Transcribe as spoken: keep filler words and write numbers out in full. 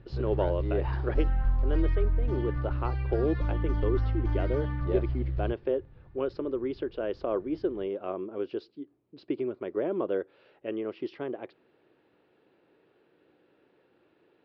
snowball effect, yeah. right? And then the same thing with the hot cold. I think those two together yeah. give a huge benefit. One of some of the research that I saw recently, um, I was just speaking with my grandmother, and you know she's trying to. Ex-